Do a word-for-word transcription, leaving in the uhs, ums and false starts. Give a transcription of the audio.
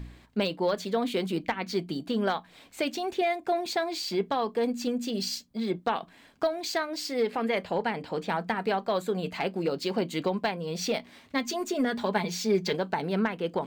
美国期中选举大致底定了，所以今天工商时报跟经济日报，工商是放在头版头条大标告诉你台股有机会直攻半年线，那经济呢头版是整个版面卖给广